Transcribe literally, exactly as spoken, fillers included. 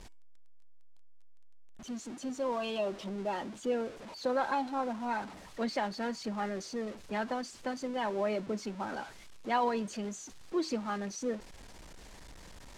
其实其实我也有同感。就说到爱好的话，我小时候喜欢的是，然后到到现在我也不喜欢了。然后我以前是不喜欢的是